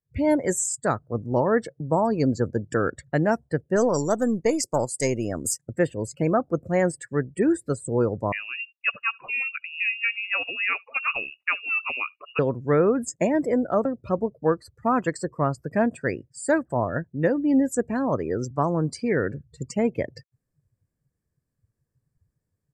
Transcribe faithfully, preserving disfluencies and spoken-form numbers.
pan is stuck with large volumes of the dirt, enough to fill eleven baseball stadiums. Officials came up with plans to reduce the soil volume, build roads, and in other public works projects across the country. So far, no municipality has volunteered to take it.